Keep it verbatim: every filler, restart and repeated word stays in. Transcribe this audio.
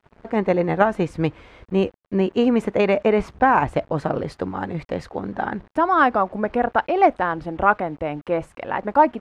rakenteellinen rasismi, niin, niin ihmiset ei edes pääse osallistumaan yhteiskuntaan. Samaan aikaan, kun me kerta eletään sen rakenteen keskellä, että me kaikki